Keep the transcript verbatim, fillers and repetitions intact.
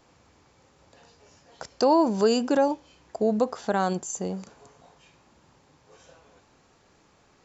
кто выиграл кубок франции